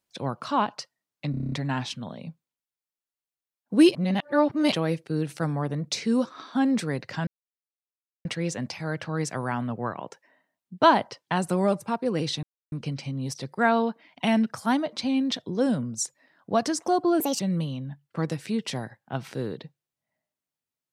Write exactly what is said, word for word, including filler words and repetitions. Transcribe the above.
or caught internationally. We enjoy food from more than two hundred countries and territories around the world. But as the world's population continues to grow and climate change looms, what does globalization mean for the future of food?